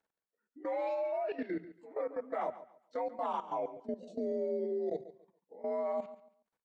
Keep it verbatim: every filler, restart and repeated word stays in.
น้อยทำไมเป็นแบบเจ้าบ่าวคูคู